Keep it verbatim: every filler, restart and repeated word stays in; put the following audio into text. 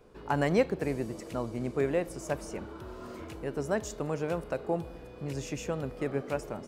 А на некоторые виды технологий не появляется совсем. И это значит, что мы живем в таком незащищенном киберпространстве.